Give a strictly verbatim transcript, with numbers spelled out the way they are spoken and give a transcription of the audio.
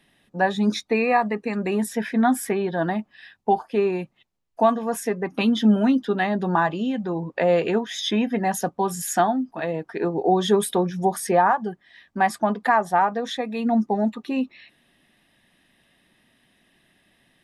da gente ter a dependência financeira, né? Porque quando você depende muito, né, do marido, é, eu estive nessa posição, é, eu, hoje eu estou divorciada, mas quando casada eu cheguei num ponto que